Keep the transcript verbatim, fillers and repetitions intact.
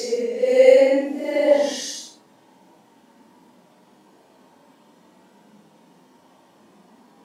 sientes.